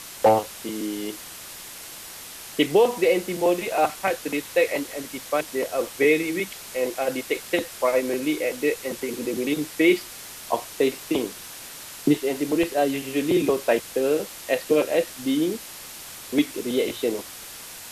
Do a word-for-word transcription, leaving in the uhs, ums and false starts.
The, the both the antibodies are hard to detect and identify. They are very weak and are detected primarily at the antiglobulin phase of testing. These antibodies are usually low titer as well as being weak reaction.